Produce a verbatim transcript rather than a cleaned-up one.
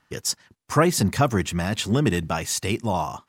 It's price and coverage match limited by state law.